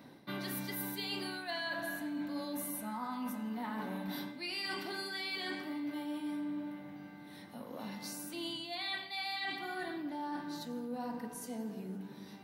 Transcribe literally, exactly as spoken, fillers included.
just a singer of simple songs. I'm not a real political man. I watch C N N, but I'm not sure I could tell you